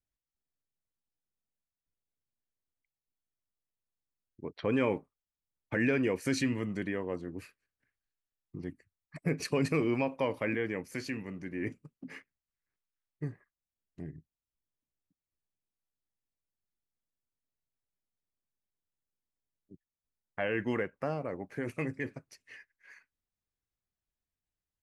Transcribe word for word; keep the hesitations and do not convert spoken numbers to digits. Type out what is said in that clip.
뭐 전혀 관련이 없으신 분들이어가지고 근데 그- 전혀 음악과 관련이 없으신 분들이 네. 발굴했다라고 표현하는 게 맞지.